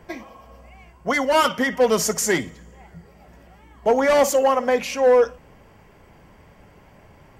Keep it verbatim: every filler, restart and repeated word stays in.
We want people to succeed, but we also want to make sure